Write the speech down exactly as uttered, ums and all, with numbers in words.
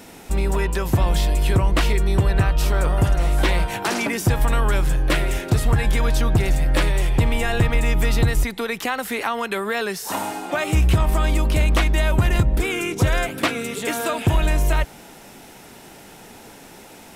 Me with devotion, you don't kick me when I trip. Yeah, I need a sip from the river. Ay, just wanna get what you giving. Give me unlimited vision and see through the counterfeit. I want the realest. Where he come from, you can't get that with a P J. It's so full inside.